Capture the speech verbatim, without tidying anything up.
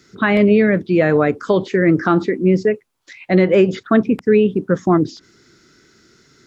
pioneer of D I Y culture and concert music. And at age twenty-three, he performed